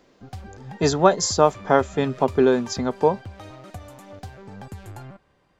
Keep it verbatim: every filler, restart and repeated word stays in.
IS White Soft Paraffin Popular in Singapore?